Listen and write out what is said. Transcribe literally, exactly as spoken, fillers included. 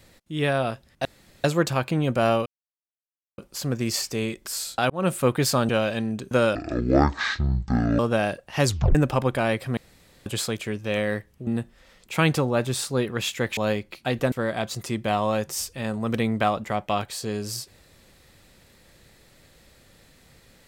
Yeah. As we're talking about some of these states, I want to focus on uh, and the election bill that has been in the public eye coming from the legislature there, in trying to legislate restrictions like identifying for absentee ballots and limiting ballot drop boxes.